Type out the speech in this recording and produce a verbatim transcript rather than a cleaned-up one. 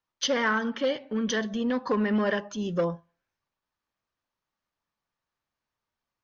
C'è anche un giardino commemorativo.